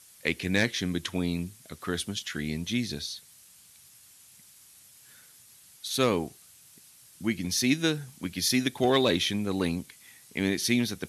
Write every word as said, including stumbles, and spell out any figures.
a connection between a Christmas tree and Jesus. So we can see the we can see the correlation, the link. I mean, it seems that the